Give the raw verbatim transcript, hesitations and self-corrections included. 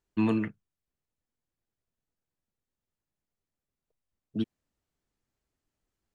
Men-